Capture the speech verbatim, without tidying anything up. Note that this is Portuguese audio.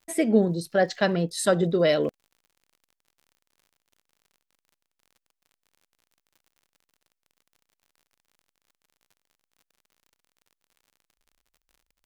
segundos praticamente só de duelo.